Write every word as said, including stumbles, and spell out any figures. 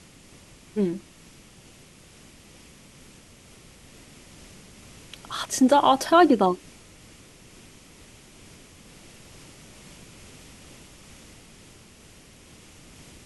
응. 아, 진짜, 아, 최악이다.